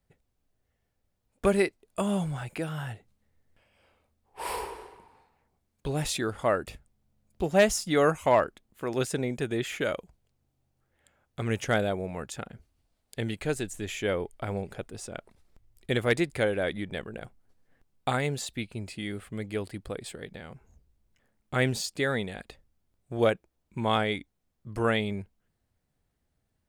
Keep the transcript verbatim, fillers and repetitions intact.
But it, oh my God. Bless your heart. Bless your heart for listening to this show. I'm going to try that one more time. And because it's this show, I won't cut this out. And if I did cut it out, you'd never know. I am speaking to you from a guilty place right now. I'm staring at what my brain